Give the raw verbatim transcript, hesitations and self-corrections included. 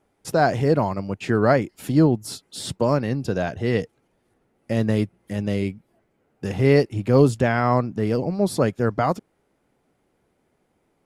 that hit on him, which you're right. Fields spun into that hit, and they and they the hit. He goes down. They almost like they're about to